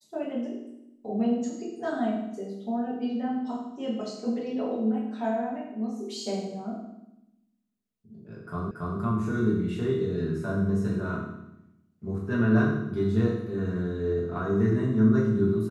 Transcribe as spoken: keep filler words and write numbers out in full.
Söyledim. O beni çok ikna etti. Sonra birden pat diye başka biriyle olmaya karar vermek nasıl bir şey ya? E, kan- Kankam şöyle bir şey. E, sen mesela muhtemelen gece e, ailenin yanına gidiyordun.